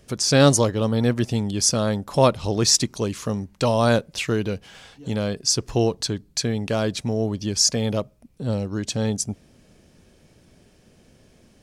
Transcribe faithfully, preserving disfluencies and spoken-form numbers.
If it sounds like it, I mean, everything you're saying quite holistically, from diet through to, yep. you know, support to, to engage more with your stand-up uh, routines and